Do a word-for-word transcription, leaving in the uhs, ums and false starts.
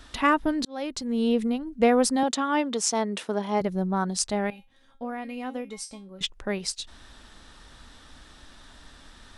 It happened late in the evening. There was no time to send for the head of the monastery or any other distinguished priest.